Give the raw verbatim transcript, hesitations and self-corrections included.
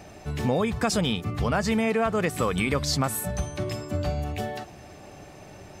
もういっ箇所に同じメールアドレスを入力します。